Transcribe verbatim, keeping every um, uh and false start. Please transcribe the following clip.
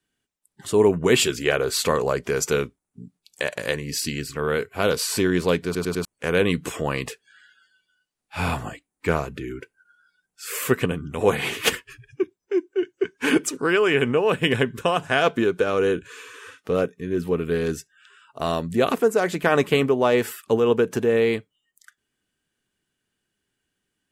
sort of wishes he had a start like this to any season or had a series like this at any point. Oh my God, dude. It's freaking annoying. It's really annoying. I'm not happy about it, but it is what it is. Um, the offense actually kind of came to life a little bit today.